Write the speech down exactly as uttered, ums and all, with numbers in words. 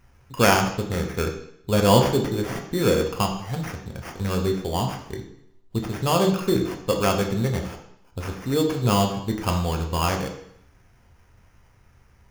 grasp of nature led also to the spirit of comprehensiveness in early philosophy, which was not increased but rather diminished as the fields of knowledge have become more divided.